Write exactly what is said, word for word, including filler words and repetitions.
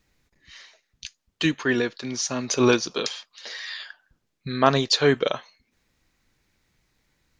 Dupree lived in Saint Elizabeth, Manitoba.